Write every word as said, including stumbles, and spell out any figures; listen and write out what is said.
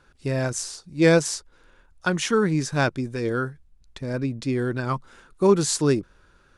Yes, yes, I'm sure he's happy there. Daddy dear, now go to sleep.